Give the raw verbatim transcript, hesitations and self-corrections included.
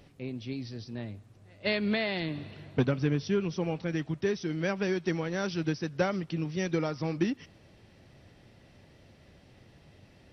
In Jesus' name. Amen. Mesdames et messieurs, nous sommes en train d'écouter ce merveilleux témoignage de cette dame qui nous vient de la Zambie.